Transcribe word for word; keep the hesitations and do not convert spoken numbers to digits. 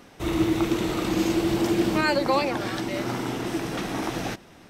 Ah, they're going around it.